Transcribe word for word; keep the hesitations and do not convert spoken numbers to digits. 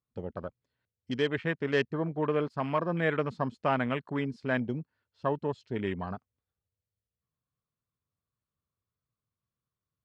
പുറത്തുവിട്ടത്. ഇതേ വിഷയത്തിൽ ഏറ്റവും കൂടുതൽ സമ്മർദ്ദം നേരിടുന്ന സംസ്ഥാനങ്ങൾ ക്വീൻസ്ലാൻഡും സൗത്ത് ഓസ്ട്രേലിയയുമാണ്.